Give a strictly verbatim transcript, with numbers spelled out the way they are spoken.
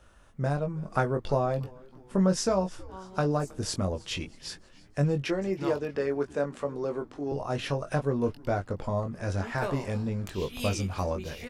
"Madam," I replied, "for myself, I like the smell of cheese, and the journey the other day with them from Liverpool I shall ever look back upon as a happy ending to a pleasant holiday."